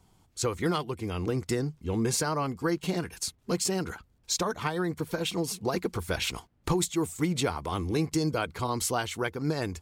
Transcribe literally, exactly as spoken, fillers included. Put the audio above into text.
So if you're not looking on LinkedIn, you'll miss out on great candidates like Sandra. Start hiring professionals like a professional. Post your free job on linkedin dot com slash recommend